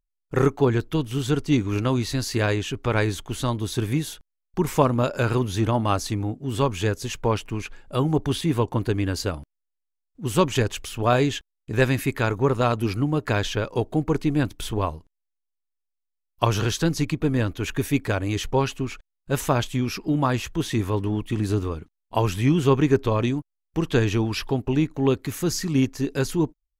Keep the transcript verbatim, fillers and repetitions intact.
recolha todos os artigos não essenciais para a execução do serviço, por forma a reduzir ao máximo os objetos expostos a uma possível contaminação. Os objetos pessoais devem ficar guardados numa caixa ou compartimento pessoal. Aos restantes equipamentos que ficarem expostos, afaste-os o mais possível do utilizador. Aos de uso obrigatório, proteja-os com película que facilite a sua